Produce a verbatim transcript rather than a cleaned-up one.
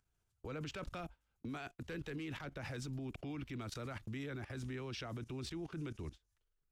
ولا باش تبقى ما تنتمي حتى حزب وتقول كما صرحت بي أنا حزبي هو الشعب التونسي وخدمة تونس.